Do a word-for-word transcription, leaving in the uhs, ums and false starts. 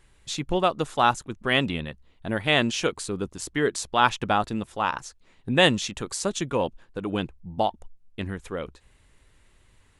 She pulled out the flask with brandy in it, and her hand shook so that the spirit splashed about in the flask, and then she took such a gulp that it went bop in her throat.